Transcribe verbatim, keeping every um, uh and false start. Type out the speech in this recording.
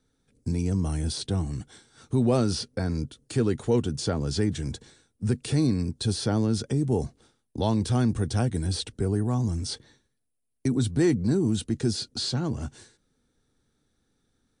Nehemiah Stone, who was, and Killy quoted Salah's agent, the Cain to Salah's Abel, longtime protagonist Billy Rollins. It was big news because Salah,